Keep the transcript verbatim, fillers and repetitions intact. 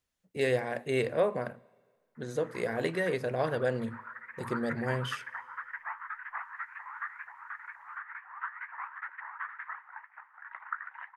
يا يع... إيه اه مع... بالظبط يعالجها يطلعوها تبني، لكن ما يرموهاش.